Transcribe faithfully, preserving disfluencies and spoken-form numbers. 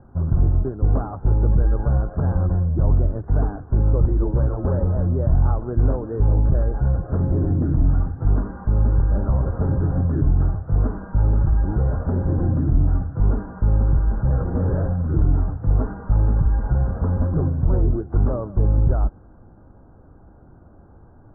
It's been a while since I've been around town. Y'all getting fast since Solito went away. And yeah, I reloaded, okay? Thinking of you and all the things that you do. Yeah, thinking of you. Hell yeah, that's true. So swing with the love that you got.